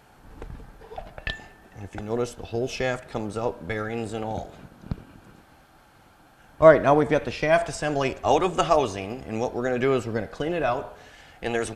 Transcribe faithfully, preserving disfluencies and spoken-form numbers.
And if you notice, the whole shaft comes out, bearings and all. All right, now we've got the shaft assembly out of the housing, and what we're going to do is we're going to clean it out. And there's